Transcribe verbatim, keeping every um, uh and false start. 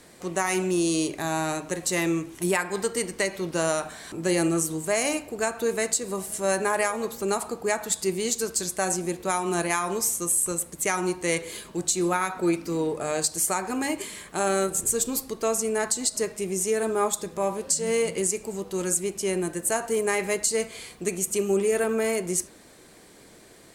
Подай ми, а, да речем, ягодата и детето да, да я назове, когато е вече в една реална обстановка, която ще вижда чрез тази виртуална реалност с, с специалните очила, които а, ще слагаме. А, всъщност по този начин ще активизираме още повече езиковото развитие на децата и най-вече да ги стимулираме да